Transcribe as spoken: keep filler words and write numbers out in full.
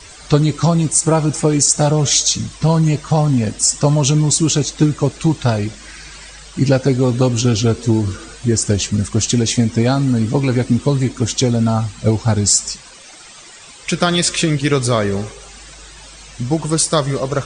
To nie koniec sprawy twojej starości, to nie koniec, to możemy usłyszeć tylko tutaj. I dlatego dobrze, że tu jesteśmy, w Kościele Świętej Anny i w ogóle w jakimkolwiek kościele na Eucharystii. Czytanie z Księgi Rodzaju. Bóg wystawił Abrahamowi